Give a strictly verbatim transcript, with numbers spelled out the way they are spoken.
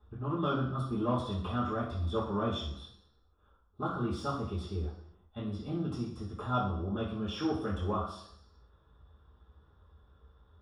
but not a moment must be lost in counteracting his operations. Luckily Suffolk is here, and his enmity to the Cardinal will make him a sure friend to us.